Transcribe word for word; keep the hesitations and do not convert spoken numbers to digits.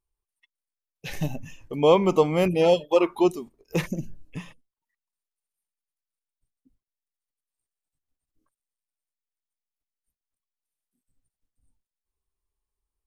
المهم طمني، ايه اخبار الكتب؟